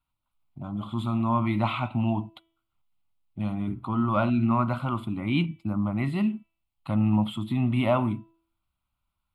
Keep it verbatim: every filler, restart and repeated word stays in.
يعني خصوصا ان هو بيضحك موت. يعني كله قال ان هو دخله في العيد لما نزل، كان مبسوطين بيه قوي.